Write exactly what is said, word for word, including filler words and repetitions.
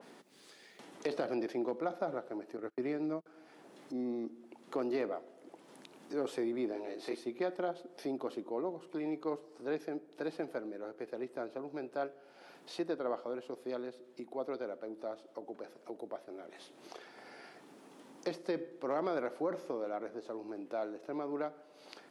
Estas veinticinco plazas a las que me estoy refiriendo mmm, conlleva, se dividen en seis psiquiatras, cinco psicólogos clínicos, tres, tres enfermeros especialistas en salud mental, siete trabajadores sociales y cuatro terapeutas ocupacionales. Este programa de refuerzo de la red de salud mental de Extremadura